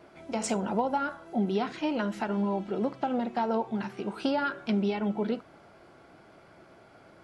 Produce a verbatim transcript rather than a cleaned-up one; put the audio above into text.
ya sea una boda, un viaje, lanzar un nuevo producto al mercado, una cirugía, enviar un currículum